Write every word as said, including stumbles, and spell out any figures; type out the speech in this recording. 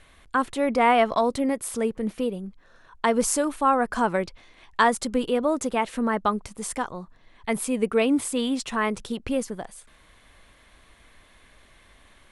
After a day of alternate sleep and feeding, I was so far recovered as to be able to get from my bunk to the scuttle and see the green seas trying to keep pace with us.